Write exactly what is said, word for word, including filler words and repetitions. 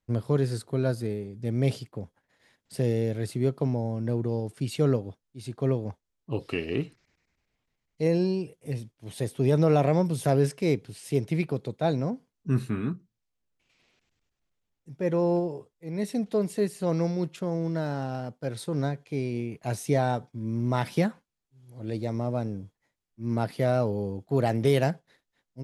mejores escuelas de, de México. Se recibió como neurofisiólogo y psicólogo. Ok. Él, es, pues estudiando la rama, pues sabes que, pues científico total, ¿no? Ujú. Pero en ese entonces sonó mucho una persona que hacía magia, o le llamaban magia o curandera,